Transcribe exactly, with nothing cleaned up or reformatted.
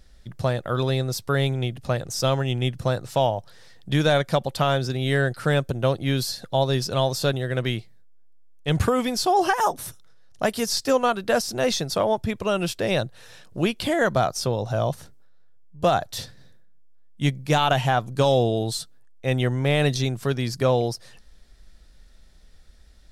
You plant early in the spring, you need to plant in the summer, you need to plant in the fall. Do that a couple times in a year and crimp and don't use all these, and all of a sudden you're going to be improving soil health. Like, it's still not a destination. So I want people to understand, we care about soil health, but you got to have goals, and you're managing for these goals.